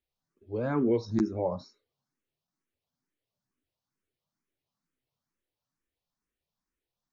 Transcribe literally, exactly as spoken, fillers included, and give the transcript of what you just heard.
Where was his horse?